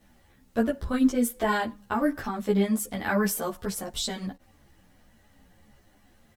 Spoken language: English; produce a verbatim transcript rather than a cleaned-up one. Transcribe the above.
But the point is that our confidence and our self-perception